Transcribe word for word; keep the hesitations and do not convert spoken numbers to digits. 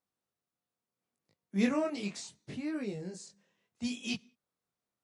We don't experience the